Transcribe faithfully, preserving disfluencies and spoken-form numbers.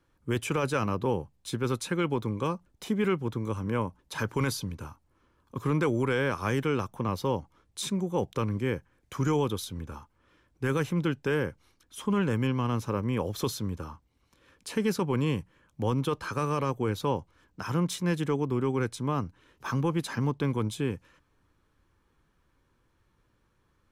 외출하지 않아도 집에서 책을 보든가 티비를 보든가 하며 잘 보냈습니다. 그런데 올해 아이를 낳고 나서 친구가 없다는 게 두려워졌습니다. 내가 힘들 때 손을 내밀 만한 사람이 없었습니다. 책에서 보니 먼저 다가가라고 해서 나름 친해지려고 노력을 했지만 방법이 잘못된 건지